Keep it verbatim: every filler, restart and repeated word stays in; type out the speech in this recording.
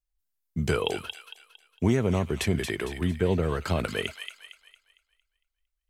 Build. We have an opportunity to rebuild our economy.